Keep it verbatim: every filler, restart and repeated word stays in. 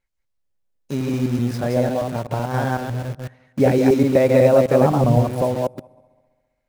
E isso aí ela não atrapalha. E aí ele pega ela pela mão,